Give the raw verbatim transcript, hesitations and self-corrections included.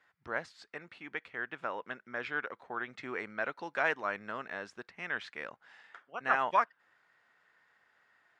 Breasts and pubic hair development measured according to a medical guideline known as the Tanner Scale. What now, the fuck?